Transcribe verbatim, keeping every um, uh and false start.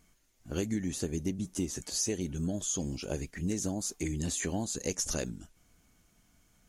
Régulus avait débité cette série de mensonges avec une aisance et une assurance extrêmes.